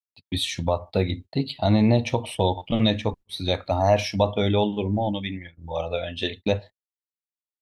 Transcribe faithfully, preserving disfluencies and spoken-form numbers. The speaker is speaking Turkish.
Biz Şubat'ta gittik. Hani ne çok soğuktu ne çok sıcaktı. Her Şubat öyle olur mu onu bilmiyorum bu arada öncelikle.